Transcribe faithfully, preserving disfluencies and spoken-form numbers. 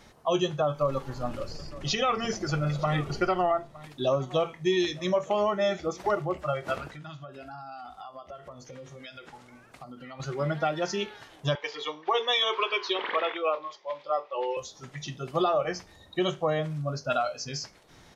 ahuyentar todo lo que son los Ishirornis, que son esos pajaritos que te roban, los Dimorfodones, los cuervos, para evitar que nos vayan a, a matar cuando estemos durmiendo, con, cuando tengamos el buen metal y así, ya que este es un buen medio de protección para ayudarnos contra todos estos bichitos voladores que nos pueden molestar a veces.